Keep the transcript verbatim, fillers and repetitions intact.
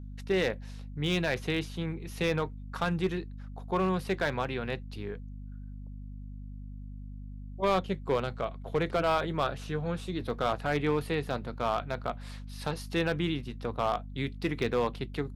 して、見えない精神性の感じる心の世界もあるよねっていう。ここは結構なんか、これから今、資本主義とか大量生産とか、なんか、サステナビリティとか言ってるけど、結局